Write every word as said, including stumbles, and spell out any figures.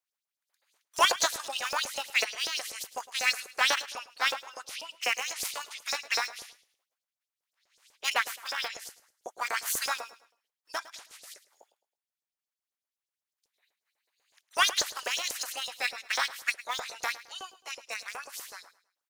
Quantas mulheres são felizes porque as ideias não ganham de interesse independente e nas quais o coração não participou? Quantas doenças e enfermidades decorrem da intemperança